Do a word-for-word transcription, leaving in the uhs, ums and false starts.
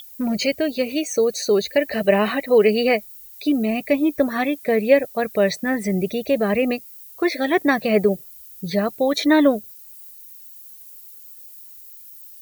मुझे तो यही सोच सोचकर घबराहट हो रही है कि मैं कहीं तुम्हारे करियर और पर्सनल जिंदगी के बारे में कुछ गलत ना कह दूं या पूछ ना लूं।